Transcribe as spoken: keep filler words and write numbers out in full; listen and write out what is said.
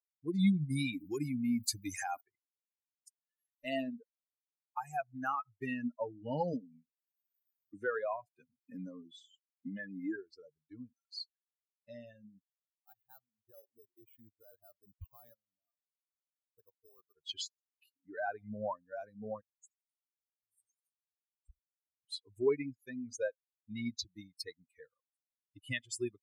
What do you need? What do you need to be happy? And I have not been alone very often in those many years that I've been doing this. And I haven't dealt with issues that have been piling up like a boulder. It's just, you're adding more and you're adding more. Just avoiding things that need to be taken care of. You can't just leave a